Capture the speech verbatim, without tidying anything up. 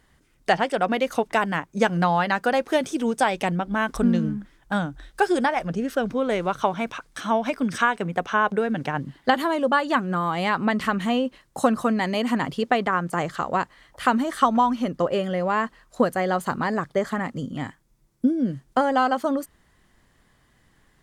แต่ถ้าเกิดเราไม่ได้คบกันน่ะอย่างน้อยนะก็ได้เพื่อนที่รู้ใจกันมากๆคนนึงเออก็คือนั่นแหละเหมือนที่พี่เฟืองพูดเลยว่าเขาให้เขาให้คุณค่ากับมิตรภาพด้วยเหมือนกันแล้วทำไมรู้ป่ะอย่างน้อยอ่ะมันทำให้คนคนนั้นในฐานะที่ไปดามใจเขาอ่ะทำให้เขามองเห็นตัวเองเลยว่าหัวใจเราสามารถรักได้ขนาดนี้อ่ะอืมเออแล้วเราเฟืองรู้